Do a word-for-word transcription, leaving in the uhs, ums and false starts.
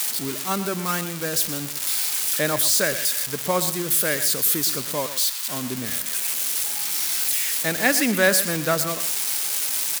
will undermine investment and offset the positive effects of fiscal policy on demand. And as investment does not